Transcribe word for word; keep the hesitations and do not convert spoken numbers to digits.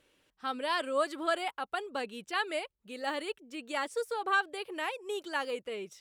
हमरा रोज भोरे अपन बगीचामे गिलहरिक जिज्ञासु स्वभाव देखनाइ नीक लगैत अछि।